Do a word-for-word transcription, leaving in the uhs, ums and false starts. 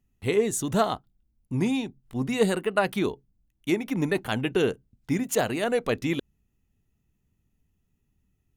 Hey Sudha, നീ പുതിയ haircut ആക്കിയോ? എനിക്ക് നിന്നെ കണ്ടിട്ട് തിരിച്ചറിയാനേ പറ്റീല!